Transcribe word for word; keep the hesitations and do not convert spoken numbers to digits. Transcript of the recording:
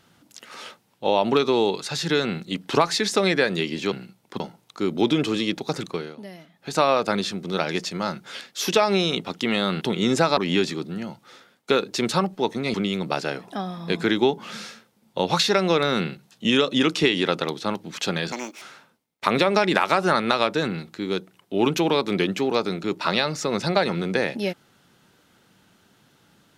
어 아무래도 사실은 이 불확실성에 대한 얘기죠. 그 모든 조직이 똑같을 거예요. 네. 회사 다니신 분들 알겠지만 수장이 바뀌면 보통 인사가로 이어지거든요. 그러니까 지금 산업부가 굉장히 분위기인 건 맞아요. 어. 네, 그리고 어, 확실한 거는 이러, 이렇게 얘기를 하더라고 부산업부 부처 내에서. 방장관이 나가든 안 나가든 그 오른쪽으로 가든 왼쪽으로 가든 그 방향성은 상관이 없는데 예.